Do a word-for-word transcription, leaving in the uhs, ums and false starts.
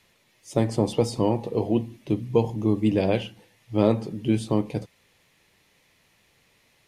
cinq cent soixante route de Borgo Village, vingt, deux cent quatre-vingts.